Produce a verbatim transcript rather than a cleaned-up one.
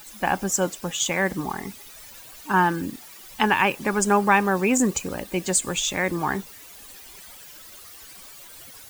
the episodes were shared more. Um, and I there was no rhyme or reason to it. They just were shared more.